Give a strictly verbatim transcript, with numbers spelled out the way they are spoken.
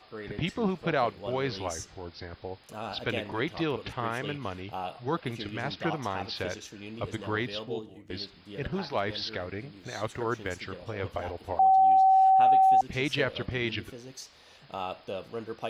The people who put out Boys Life, for example, uh, spend again, a great deal of time briefly. and money uh, working to master the mindset of the grade school boys in whose life scouting and outdoor adventure play a vital part. Page after page of physics, uh, the render pipe